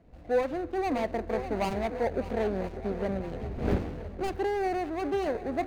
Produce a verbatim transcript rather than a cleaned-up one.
Кожен кілометр просування по українській землі. Накрили, розводив,